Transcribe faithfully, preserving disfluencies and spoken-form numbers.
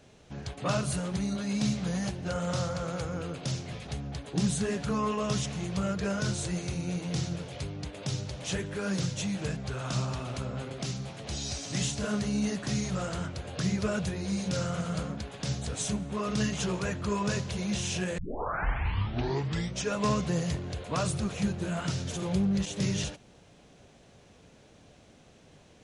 Pár za milimetar uz ekološki magazin, čekajući vetar. Ništa nije kriva, kriva Drina, za suporne čovekove kiše. Obliča vode, vazduh jutra, što uništiš